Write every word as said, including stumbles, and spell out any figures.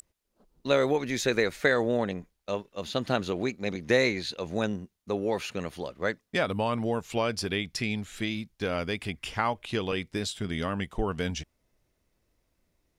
Larry, what would you say they have fair warning of, of sometimes a week, maybe days, of when the wharf's going to flood, right? Yeah, the Mon Wharf floods at eighteen feet. Uh, they can calculate this through the Army Corps of Engineers.